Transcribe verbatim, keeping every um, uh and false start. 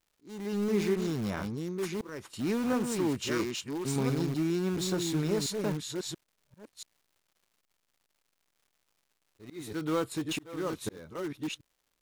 Или ниже меня. В противном случае мы не двинемся с места. триста двадцать четвёртая.